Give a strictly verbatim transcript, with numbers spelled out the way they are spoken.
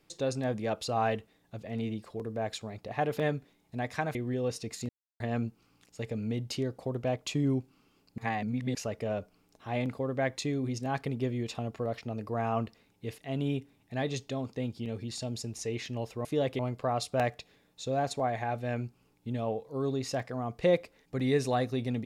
doesn't have the upside of any of the quarterbacks ranked ahead of him. And I kind of have a realistic ceiling for him. It's like a mid-tier quarterback two. Maybe it's like a high-end quarterback two. He's not going to give you a ton of production on the ground, if any. And I just don't think, you know, he's some sensational throw. I feel like a going prospect. So that's why I have him, you know, early second round pick. But he is likely going to be